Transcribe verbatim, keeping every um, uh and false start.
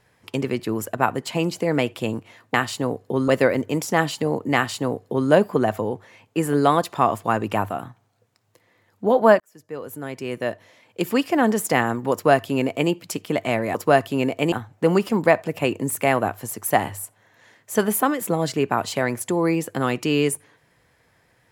individuals about the change they're making, national or whether an international, national or local level, is a large part of why we gather. What Works was built as an idea that if we can understand what's working in any particular area, what's working in any, then we can replicate and scale that for success. So the summit's largely about sharing stories and ideas,